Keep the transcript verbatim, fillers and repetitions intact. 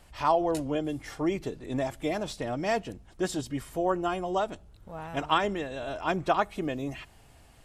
How were women treated in Afghanistan? Imagine, this is before nine eleven. Wow. And I'm, uh, I'm documenting